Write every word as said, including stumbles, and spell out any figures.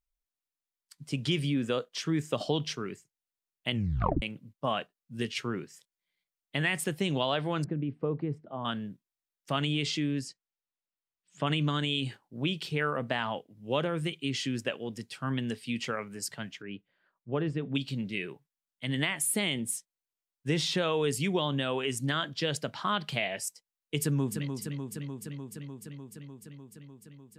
to give you the truth, the whole truth, and nothing but the truth. And that's the thing. While everyone's going to be focused on funny issues, funny money, we care about what are the issues that will determine the future of this country. What is it we can do? And in that sense, this show, as you well know, is not just a podcast. It's a movement. It's a movement. It's a movement. It's a movement. It's a movement. It's a movement. It's a movement. It's a movement.